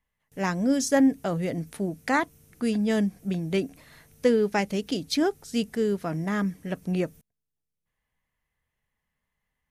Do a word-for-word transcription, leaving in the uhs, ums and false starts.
là ngư dân ở huyện Phù Cát, Quy Nhơn, Bình Định, từ vài thế kỷ trước di cư vào Nam lập nghiệp.